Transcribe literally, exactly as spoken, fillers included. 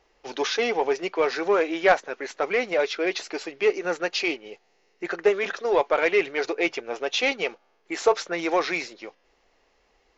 В душе его возникло живое и ясное представление о человеческой судьбе и назначении, и когда мелькнула параллель между этим назначением и собственной его жизнью,